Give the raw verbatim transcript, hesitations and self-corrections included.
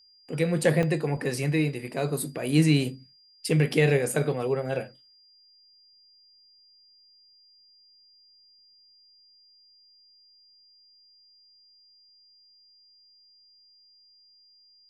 Porque hay mucha gente como que se siente identificado con su país y siempre quiere regresar como de alguna manera.